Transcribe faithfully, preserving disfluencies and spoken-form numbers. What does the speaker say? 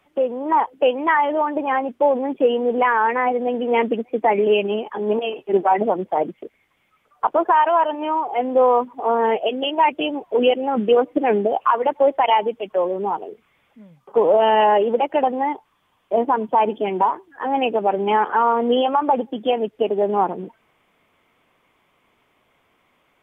പെണ്ണ് പെണ്ണായതുകൊണ്ട് ഞാനിപ്പോ ഒന്നും ചെയ്യുന്നില്ല, ആണായിരുന്നെങ്കിൽ ഞാൻ പിടിച്ച് തള്ളിയേനെ, അങ്ങനെ ഒരുപാട് സംസാരിച്ചു. അപ്പൊ സാറ് പറഞ്ഞു എന്തോ എന്നെയും കാട്ടിയും ഉയർന്ന ഉദ്യോഗസ്ഥനുണ്ട്, അവിടെ പോയി പരാതിപ്പെട്ടോളൂ എന്ന് പറഞ്ഞു. ഇവിടെ കിടന്ന് സംസാരിക്കണ്ട അങ്ങനെയൊക്കെ പറഞ്ഞു. നിയമം പഠിപ്പിക്കാൻ നിൽക്കരുതെന്ന് പറഞ്ഞു.